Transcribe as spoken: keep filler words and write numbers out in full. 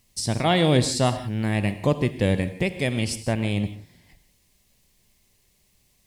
rajoissa näiden kotitöiden tekemistä, niin